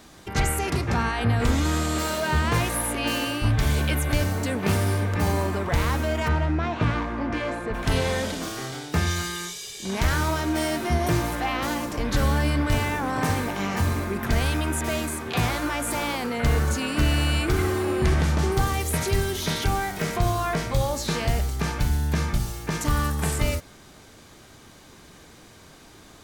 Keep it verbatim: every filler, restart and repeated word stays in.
Just say goodbye now. Ooh, I see. It's victory. Pulled a rabbit out of my hat and disappeared. Now I'm living fat, enjoying where I'm at, reclaiming space and my sanity. Life's too short for bullshit. Toxic.